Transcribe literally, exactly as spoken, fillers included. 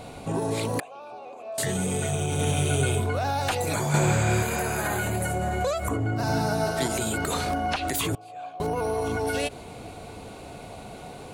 Ligo.